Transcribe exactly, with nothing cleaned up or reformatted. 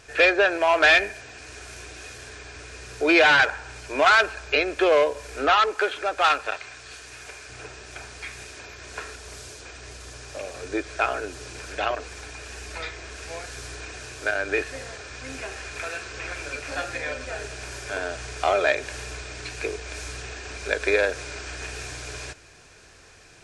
present moment, we are merged into non-Krishna consciousness. Oh, this sound down. No, this. Uh, all right. Let here.